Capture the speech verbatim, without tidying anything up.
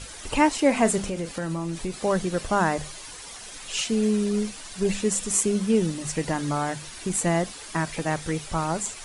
The cashier hesitated for a moment before he replied. "She wishes to see you, Mister Dunbar," he said, after that brief pause.